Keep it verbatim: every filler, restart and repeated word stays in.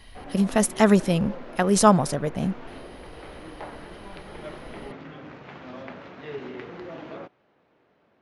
I confessed everything, at least almost everything.